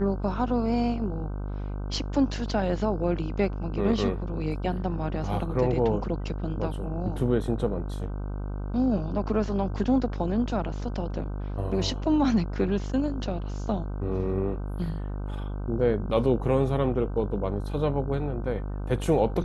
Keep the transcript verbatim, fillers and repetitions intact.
블로그 하루에 뭐 십 분 투자해서 월 이백 막 이런 응응. 식으로 얘기한단 말이야, 아 그런 사람들이 돈 거 그렇게 맞아. 번다고. 유튜브에 진짜 많지. 어 나 그래서 난 그 정도 버는 줄 알았어 다들. 그리고 십 아. 분 만에 글을 쓰는 줄 알았어. 음. 음. 근데 나도 그런 사람들 것도 많이 찾아보고 했는데 대충 어떻